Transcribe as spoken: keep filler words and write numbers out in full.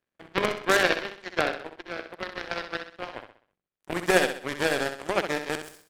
I'm doing great. I missed you guys. Hope you guys, hope everybody had a great summer. We did. We did. And look, it, it's